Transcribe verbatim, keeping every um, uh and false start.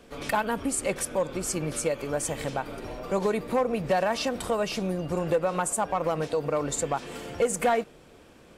კანაფის ექსპორტის ინიციატივას ეხება. Როგორი ფორმით და რა შემთხვევაში მიუბრუნდება მას საპარლამენტო უმრავლესობა. ეს გაი